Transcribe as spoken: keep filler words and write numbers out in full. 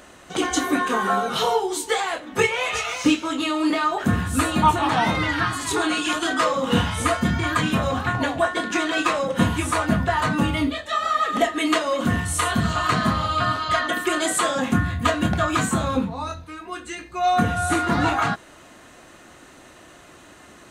Get your freak on. Who's that bitch? People you know. Me and Tom in the house twenty years ago. What the dealio? Now what the drillio? You run about me then let me know. Got the feeling, son. Let me throw you some.